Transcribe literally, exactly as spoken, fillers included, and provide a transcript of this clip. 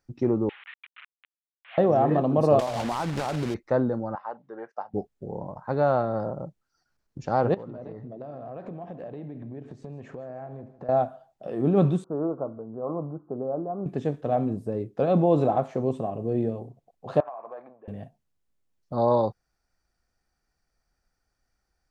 كيلو دول. ايوه يا عم، انا زهقت مره بصراحه، ما عادش حد بيتكلم ولا حد بيفتح بقه حاجه، مش عارف اقول رخمه لك رخمه. ايه. لا، راكب مع واحد قريبي كبير في السن شويه يعني بتاع، يقول لي ما تدوس ليه كان بنزين، اقول له ما تدوس ليه، قال لي يا عم انت شايف الطريق عامل ازاي، الطريق بوظ العفشه، بوظ العربيه، وخايف على العربيه جدا يعني. اه